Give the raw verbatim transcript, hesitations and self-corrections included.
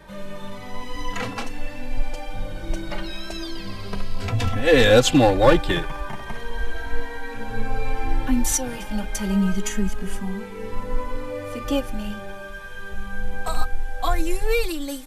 Hey, that's more like it. I'm sorry for not telling you the truth before. Forgive me. Uh, are you really leaving?